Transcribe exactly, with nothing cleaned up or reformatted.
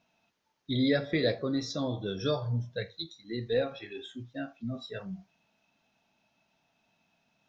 Il y a fait la connaissance de Georges Moustaki qui l'héberge et le soutient financièrement.